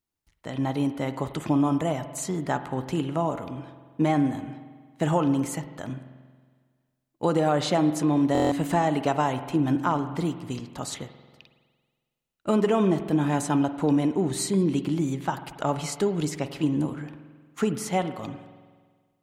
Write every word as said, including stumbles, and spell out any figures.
När det inte gått att få någon rätsida på tillvaron, männen, förhållningssätten. Och det har känts som om den förfärliga vargtimmen aldrig vill ta slut. Under de nätterna har jag samlat på mig en osynlig livvakt av historiska kvinnor, skyddshelgon.